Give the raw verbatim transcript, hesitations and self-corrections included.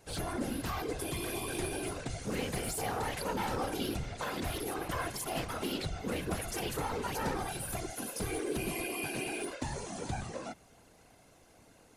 Drumming on the beat, with this electro melody, I make no art to escape the beat, with my take from my family.